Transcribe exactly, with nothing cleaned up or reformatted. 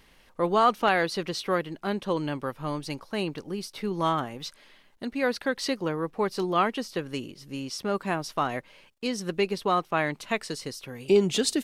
where wildfires have destroyed an untold number of homes and claimed at least two lives. N P R's Kirk Sigler reports the largest of these, the Smokehouse Fire, is the biggest wildfire in Texas history. In just a